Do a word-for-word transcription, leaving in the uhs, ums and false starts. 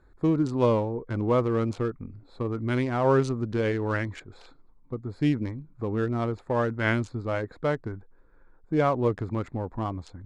Food is low and weather uncertain, so that many hours of the day were anxious. But this evening, though we are not as far advanced as I expected, the outlook is much more promising.